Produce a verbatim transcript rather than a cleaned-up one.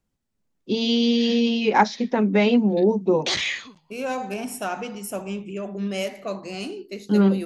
E acho que também mudo. E alguém sabe disso? Alguém viu? Algum médico? Alguém Hum, testemunhou?